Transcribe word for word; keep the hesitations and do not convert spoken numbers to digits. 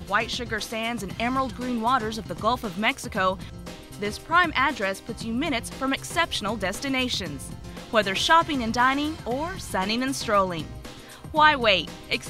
white sugar sands and emerald green waters of the Gulf of Mexico, this prime address puts you minutes from exceptional destinations, whether shopping and dining or sunning and strolling. Why wait? Experience